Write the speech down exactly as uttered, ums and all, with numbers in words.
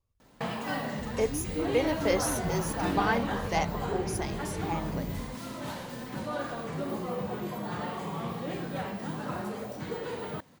Its benefice is combined with that of All Saints, Hanley.